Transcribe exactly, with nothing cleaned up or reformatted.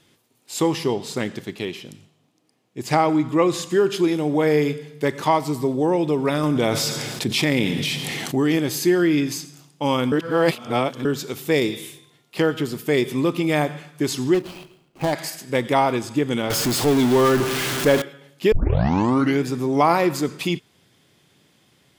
social sanctification. It's how we grow spiritually in a way that causes the world around us to change. We're in a series on characters of faith, characters of faith, looking at this rich text that God has given us, His holy word, that gives narratives of the lives of people